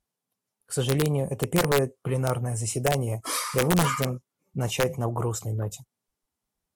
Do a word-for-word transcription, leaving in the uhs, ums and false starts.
К сожалению, это первое пленарное заседание, и я вынужден начать на грустной ноте.